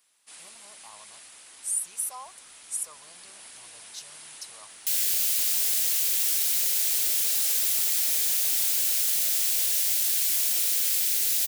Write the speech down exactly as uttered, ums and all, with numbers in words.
in her element, sea salt, surrender, and a journey to a